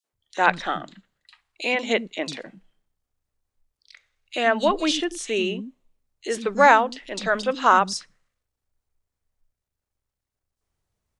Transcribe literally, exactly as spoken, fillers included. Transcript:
dot com and hit enter. And what we should see is the route in terms of hops